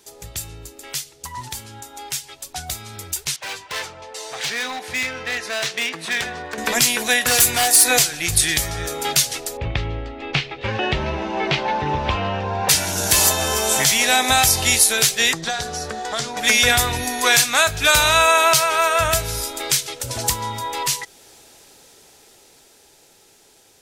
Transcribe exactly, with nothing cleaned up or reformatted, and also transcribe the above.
Marcher au fil des habitudes, m'enivrer de ma solitude. Suivi la masse qui se déplace, en oubliant où est ma place.